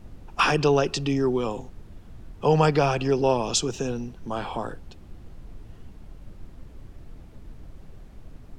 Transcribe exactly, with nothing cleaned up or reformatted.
I delight to do your will. Oh my God, your law is within my heart.